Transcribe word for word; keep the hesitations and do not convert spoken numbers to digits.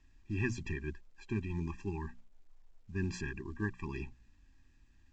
He hesitated, studying the floor, then said regretfully,